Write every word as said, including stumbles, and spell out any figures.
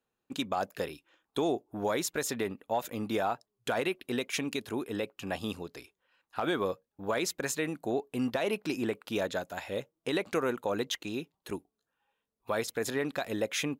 की बात करें तो vice president of India direct election के थ्रू इलेक्ट नहीं होते। हाउएवर वाइस प्रेसिडेंट को इनडायरेक्टली इलेक्ट किया जाता है इलेक्टोरल कॉलेज के थ्रू। वाइस प्रेसिडेंट का इलेक्शन